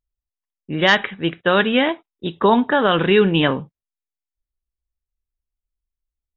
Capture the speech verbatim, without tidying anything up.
Llac Victòria i conca del riu Nil.